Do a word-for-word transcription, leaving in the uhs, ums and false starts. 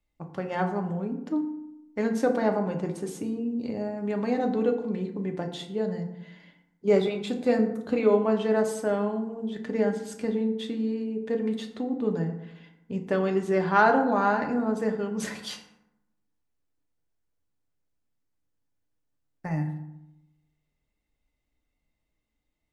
Apanhava muito. Eu não disse se eu apanhava muito, ele disse assim, eh, minha mãe era dura comigo, me batia, né? E a gente ten- criou uma geração de crianças que a gente permite tudo, né? Então eles erraram lá e nós erramos aqui. É.